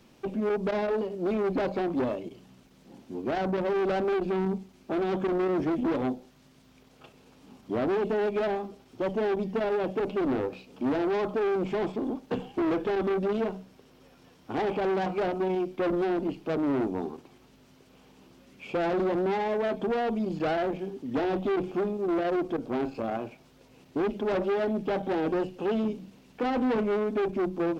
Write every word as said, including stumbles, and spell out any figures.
Puis au bal, ni aux assemblées. Vous garderez la maison pendant que nous jugerons. Il y avait un gars qui était invité à toutes les noces. Il a inventé une chanson, le temps de dire, rien qu'à la regarder, tout le monde disparaît au ventre. Charlie à toi visage, bien qu'il fût là où te point sage. Et le troisième, qu'à point d'esprit, quand diriez de tout pauvre